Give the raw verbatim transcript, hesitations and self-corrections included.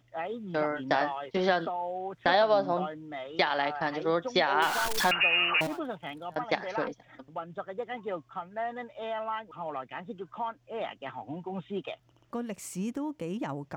哎，就是咱就像咱要不要从甲來看，就說甲它基本上成個假設一下運作嘅一間叫 Continental Airline， 後來簡稱叫 Con Air 嘅航空公司嘅。個歷史都幾悠久